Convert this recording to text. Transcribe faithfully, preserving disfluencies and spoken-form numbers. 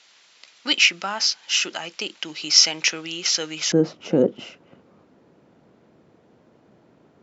Which bus should I take to His Sanctuary Services Church?